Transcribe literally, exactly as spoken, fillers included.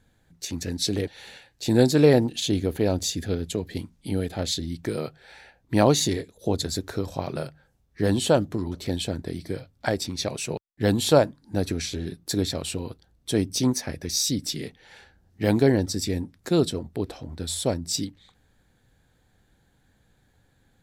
倾城之恋。倾城之恋是一个非常奇特的作品，因为它是一个描写或者是刻画了人算不如天算的一个爱情小说。人算那就是这个小说最精彩的细节，人跟人之间各种不同的算计。